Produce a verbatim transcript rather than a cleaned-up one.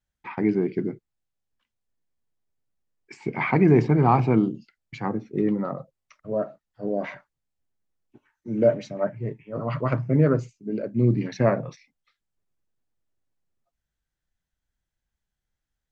حاجة زي كده. س- حاجة زي سن العسل، مش عارف ايه من ع- هو هو ح- لا مش عارف، هي هي واحد- واحدة ثانية بس للأبنودي، هي شاعر أصلا.